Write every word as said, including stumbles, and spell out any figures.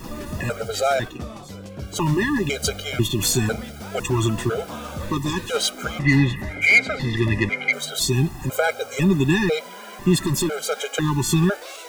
of Isaac. So Mary gets accused of sin, which wasn't true, but that just previews Jesus is going to get accused of sin. In fact, at the end of the day, he's considered such a terrible sinner